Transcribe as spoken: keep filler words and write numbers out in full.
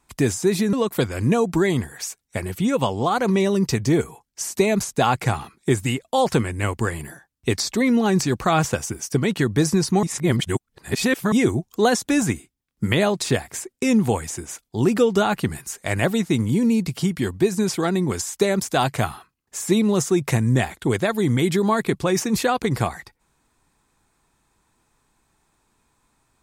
decision, look for the no-brainers. And if you have a lot of mailing to do, Stamps dot com is the ultimate no-brainer. It streamlines your processes to make your business more shit for you less busy. Mail checks, invoices, legal documents, and everything you need to keep your business running with Stamps dot com. Seamlessly connect with every major marketplace and shopping cart.